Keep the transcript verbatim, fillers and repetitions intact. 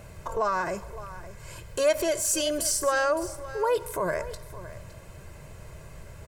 Why? If it seems slow, wait for it.